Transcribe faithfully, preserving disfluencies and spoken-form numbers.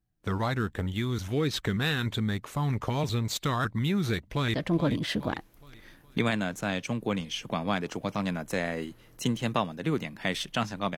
The writer can use voice command to make phone calls and start music play. 在中国领事馆。另外呢，在中国领事馆外的烛光悼念呢，在今天傍晚的六点开始，张小刚